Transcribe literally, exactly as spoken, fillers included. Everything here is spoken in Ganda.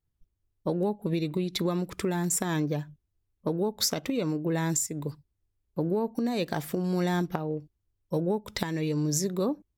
ogwokubiri guyitibwa mukutulansanja, ogwokusatu ye mugulansigo, ogwokuna ye kafuumulampawo, ogwokutaano ye muzigo,